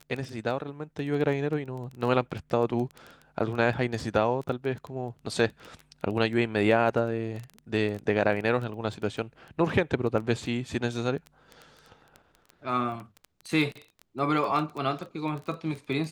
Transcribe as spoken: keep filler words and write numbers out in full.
he necesitado realmente ayuda de carabineros y no, no me la han prestado. ¿Tú alguna vez has necesitado tal vez como, no sé, alguna ayuda inmediata de, de, de carabineros en alguna situación? No urgente, pero tal vez sí, sí necesaria. Ah, sí, no, pero an- bueno, antes que comentaste mi experiencia,